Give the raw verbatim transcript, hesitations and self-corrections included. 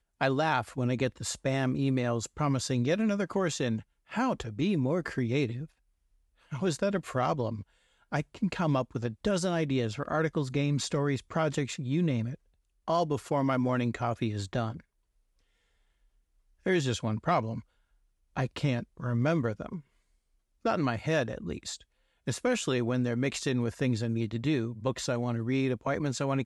I laugh when I get the spam emails promising yet another course in how to be more creative. How is that a problem? I can come up with a dozen ideas for articles, games, stories, projects, you name it, all before my morning coffee is done. There's just one problem. I can't remember them. Not in my head, at least. Especially when they're mixed in with things I need to do, books I want to read, appointments I want to